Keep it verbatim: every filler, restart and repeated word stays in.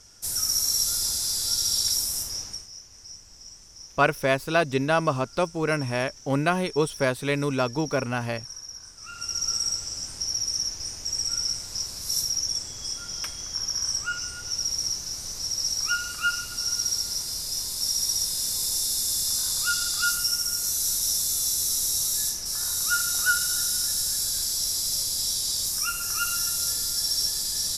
ਪਰ ਫੈਸਲਾ ਜਿੰਨਾ ਮਹੱਤਵਪੂਰਨ ਹੈ, ਓਨਾ ਹੀ ਉਸ ਫੈਸਲੇ ਨੂੰ ਲਾਗੂ ਕਰਨਾ ਹੈ।